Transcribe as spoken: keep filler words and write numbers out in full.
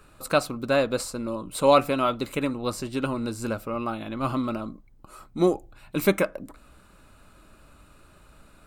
بودكاست بالبداية بس إنه سوالفي أنا وعبد الكريم نبغى نسجلها وننزلها في الأونلاين، يعني ما همنا مو الفكرة